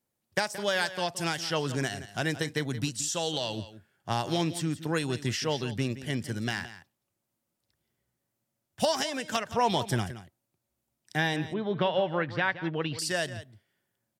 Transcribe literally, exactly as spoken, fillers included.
That's the way I thought tonight's show was going to end. I didn't think they would beat Solo uh, one, two, three with his shoulders being pinned to the mat. Paul Heyman cut a promo tonight, and we will go over exactly what he said